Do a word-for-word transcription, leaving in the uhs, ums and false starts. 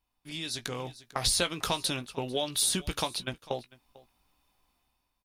Years ago, our seven continents were one supercontinent called